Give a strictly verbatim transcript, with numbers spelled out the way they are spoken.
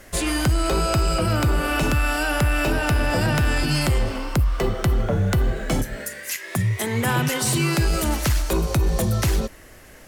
And I miss you.